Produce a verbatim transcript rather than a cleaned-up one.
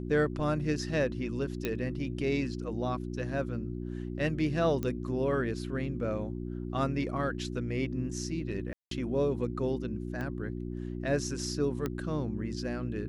Thereupon his head he lifted, and he gazed aloft to heaven, and beheld a glorious rainbow. On the arch the maiden seated, and she wove a golden fabric, as the silver comb resounded.